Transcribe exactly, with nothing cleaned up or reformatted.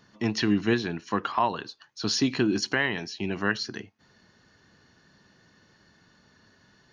into revision for college so she could experience university.